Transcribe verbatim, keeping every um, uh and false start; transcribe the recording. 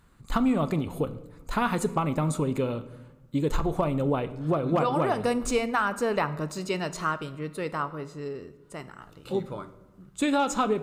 他没有要跟你混，他还是把你当做一个一个他不欢迎的外外外容忍跟接纳这两个之间的差别，你觉得最大会是在哪里？ Key point 最大的差别